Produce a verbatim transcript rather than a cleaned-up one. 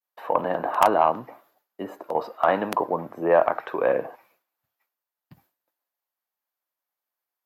von Herrn Hallam ist aus einem Grund sehr aktuell.